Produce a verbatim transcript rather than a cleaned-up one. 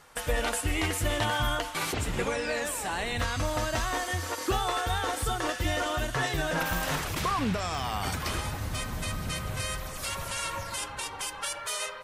Pero así será, si te vuelves a enamorar, corazón, no quiero verte llorar. ¡Banda!